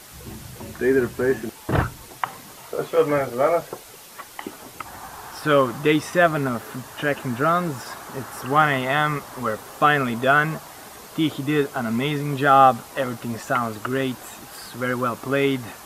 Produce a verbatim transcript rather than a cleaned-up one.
Day dedication. Šta od mene za danas? So, day seven of tracking drones. It's one A M We're finally done. Tihi did an amazing job. Everything sounds great. It's very well played.